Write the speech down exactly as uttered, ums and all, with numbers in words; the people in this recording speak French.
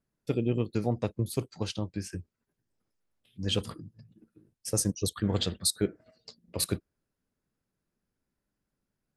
faire l'erreur de vendre ta console pour acheter un P C. Déjà, pr- ça, c'est une chose primordiale parce que, parce que